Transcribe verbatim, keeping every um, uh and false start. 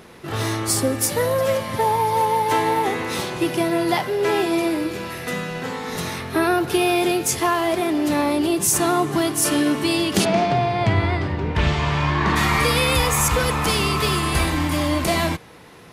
So tell me, babe, you're gonna let me in. I'm getting tired and I need somewhere to begin. This could be the